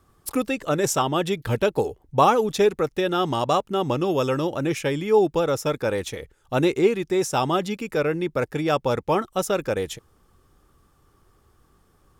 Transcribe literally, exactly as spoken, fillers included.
સાંસ્કૃતિક અને સામાજિક ઘટકો બાળઉછેર પ્રત્યેના માબાપના મનોવલણો અને શૈલીઓ ઉપર અસર કરે છે અને એ રીતે સામાજિકીકરણની પ્રક્રિયા પર પણ અસર કરે છે.